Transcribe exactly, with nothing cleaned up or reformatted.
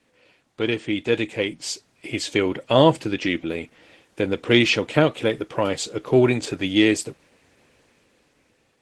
But if he dedicates his field after the Jubilee, then the priest shall calculate the price according to the years that